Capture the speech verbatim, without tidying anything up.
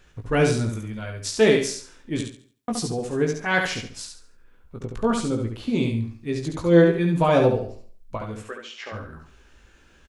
The President of the United States is responsible for his actions, but the person of the king is declared inviolable by the French Charter.